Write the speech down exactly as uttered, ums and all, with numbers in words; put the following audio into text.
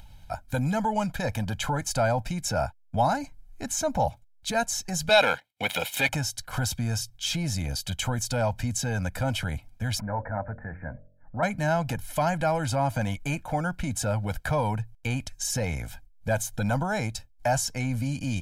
the number one pick in Detroit-style pizza. Why? It's simple. Jets is better. With the thickest, crispiest, cheesiest Detroit-style pizza in the country, there's no competition. Right now, get five dollars off any eight-corner pizza with code eight save. That's the number eight, S A V E.